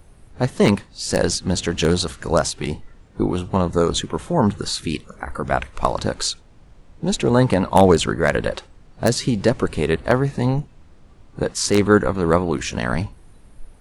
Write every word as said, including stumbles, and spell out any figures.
I think, says Mister Joseph Gillespie, who was one of those who performed this feat of acrobatic politics, Mister Lincoln always regretted it, as he deprecated everything that savored of the revolutionary.